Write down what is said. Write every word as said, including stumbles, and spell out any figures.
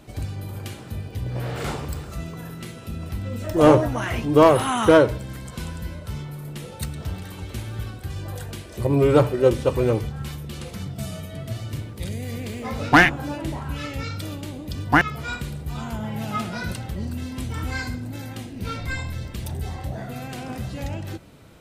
Oh my God. Chef. Alhamdulillah udah bisa kenyang.